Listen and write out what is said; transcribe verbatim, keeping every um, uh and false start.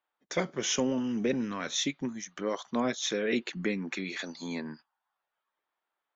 Twa persoanen binne nei it sikehús brocht nei't se ek binnen krigen hiene.